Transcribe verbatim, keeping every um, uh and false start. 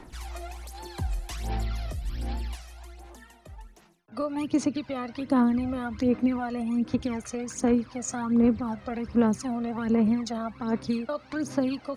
गो मैं किसी की प्यार की कहानी में आप देखने वाले हैं कि कैसे सई के सामने बहुत बड़े खुलासे होने वाले हैं, जहां पाखी डॉक्टर सई को